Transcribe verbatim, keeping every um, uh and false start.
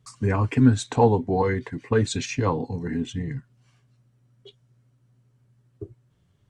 The alchemist told the boy to place a shell over his ear.